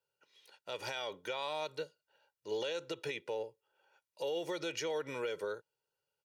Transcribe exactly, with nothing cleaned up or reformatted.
of how God led the people over the Jordan River